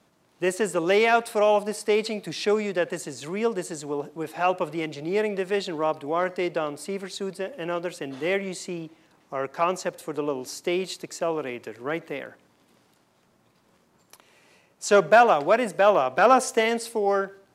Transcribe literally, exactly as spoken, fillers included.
This is the layout for all of this staging to show you that this is real. This is with help of the engineering division, Rob Duarte, Don Seversuit, and others. And there you see our concept for the little staged accelerator right there. So Bella, what is Bella? Bella stands for